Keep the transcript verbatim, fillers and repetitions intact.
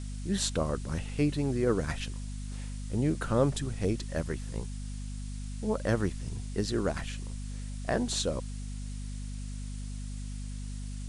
You start by hating the irrational, and you come to hate everything. Well, everything is irrational, and so